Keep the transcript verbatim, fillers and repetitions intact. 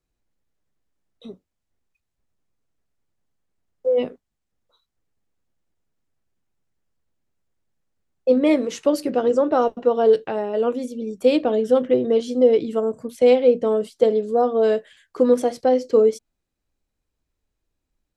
Et, et même, je pense que par exemple, par rapport à, l- à l'invisibilité, par exemple, imagine, euh, il va à un concert et tu as envie d'aller voir euh, comment ça se passe toi aussi.